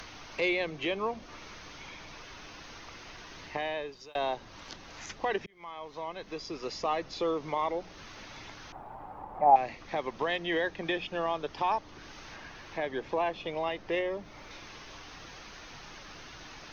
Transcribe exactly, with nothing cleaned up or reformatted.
A M General has uh, quite a few miles on it. This is a side serve model. Uh, have a brand new air conditioner on the top. Have your flashing light there.